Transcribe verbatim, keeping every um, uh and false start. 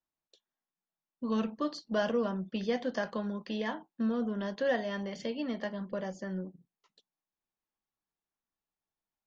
Gorputz barruan pilatutako mukia modu naturalean desegin eta kanporatzen du.